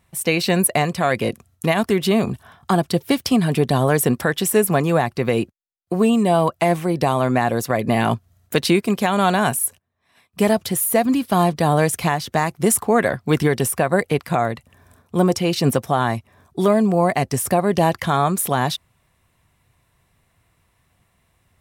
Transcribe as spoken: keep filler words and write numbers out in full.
stations, and Target, now through June, on up to fifteen hundred dollars in purchases when you activate. We know every dollar matters right now, but you can count on us. Get up to seventy-five dollars cash back this quarter with your Discover It card. Limitations apply. Learn more at discover.com slash